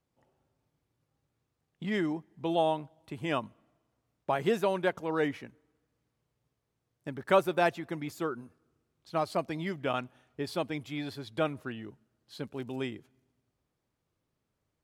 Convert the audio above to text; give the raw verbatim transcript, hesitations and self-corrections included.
You belong to Him by His own declaration. And because of that, you can be certain. It's not something you've done. It's something Jesus has done for you. Simply believe.